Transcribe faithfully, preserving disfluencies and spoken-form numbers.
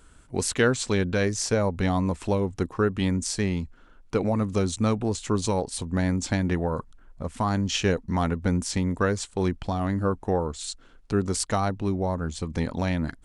with scarcely a day's sail beyond the flow of the Caribbean Sea, that one of those noblest results of man's handiwork, a fine ship, might have been seen gracefully plowing her course through the sky-blue waters of the Atlantic.